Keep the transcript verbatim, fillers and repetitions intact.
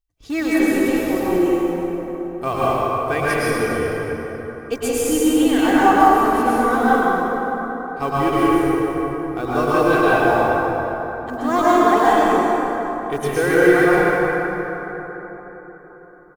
Here is a C D for you. Oh, thanks, Olivia. It's a souvenir I bought from Rome. How beautiful. I love it at all. I'm glad I like it. It's very kind.